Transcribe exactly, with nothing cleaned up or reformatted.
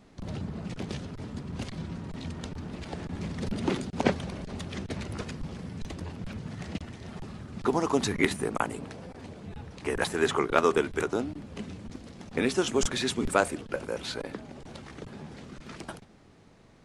¿Cómo lo conseguiste, Manning? ¿Quedaste descolgado del pelotón? En estos bosques es muy fácil perderse.